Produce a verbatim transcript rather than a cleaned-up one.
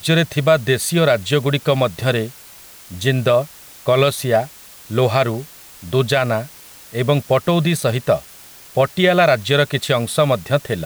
ରାଜ୍ୟରେ ଥିବା ଦେଶୀୟ ରାଜ୍ୟଗୁଡ଼ିକ ମଧ୍ୟରେ ଜିନ୍the, କଲସିଆ, ଲୋହାରୁ, ଦୁଜାନା ଏବଂ ପଟୌଦି ସହିତ ପଟିଆଲା ରାଜ୍ୟର କିଛି ଅଂଶ ମଧ୍ୟ ଥିଲା ।